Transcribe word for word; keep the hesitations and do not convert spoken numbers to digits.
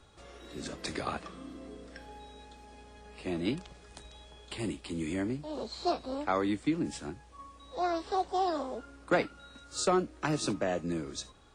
is up to God. Kenny? Kenny, can you hear me? How are you feeling, son? Great. Son, I have some bad news.